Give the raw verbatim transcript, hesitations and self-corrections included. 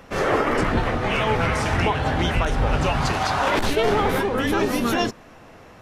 Real, must be baseball adopted.